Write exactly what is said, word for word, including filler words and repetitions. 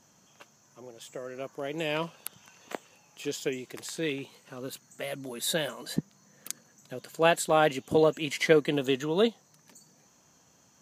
I'm going to start it up right now, just so you can see how this bad boy sounds. Now with the flat slide, you pull up each choke individually.